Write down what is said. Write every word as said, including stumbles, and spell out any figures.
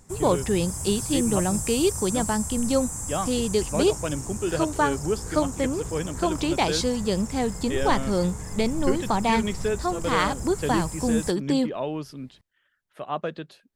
Bộ truyện Ỷ Thiên Đồ Long Ký của nhà văn Kim Dung thì được biết Không Văn, Không Tính, Không Trí đại sư dẫn theo chín hòa thượng đến núi Võ Đan, thông thả bước vào cung Tử Tiêu.